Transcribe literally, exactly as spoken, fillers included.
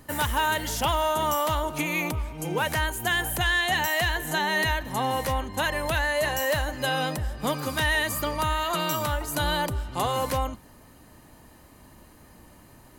محل شاکی و دست دست زرد هابان پرویندم حکم استوای سر هابان